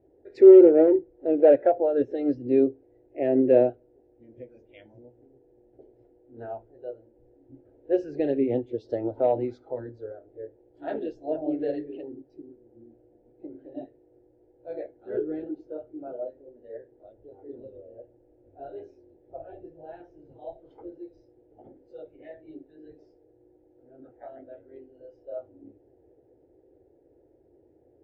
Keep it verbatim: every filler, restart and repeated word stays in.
a tour of the room. And we've got a couple other things to do. And uh, you take the camera with you? No, it doesn't. This is going to be interesting with all these cords around here. I'm just lucky that it can, can connect. Okay, there's random stuff in my life over there. Feel free to look at that. Uh, this behind the glass is all for physics. So if you have you in physics, remember Colin Beck raising this stuff.